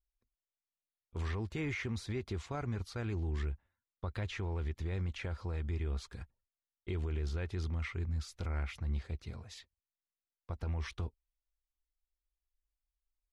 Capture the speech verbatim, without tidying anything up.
В желтеющем свете фар мерцали лужи, покачивала ветвями чахлая березка, и вылезать из машины страшно не хотелось, потому что